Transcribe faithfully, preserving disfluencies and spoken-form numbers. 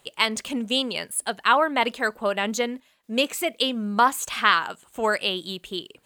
and convenience of our Medicare quote engine makes it a must-have for A E P.